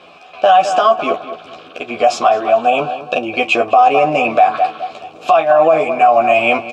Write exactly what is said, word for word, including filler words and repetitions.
Then I stomp you. If you guess my real name, then you get your body and name back. Fire away, no name.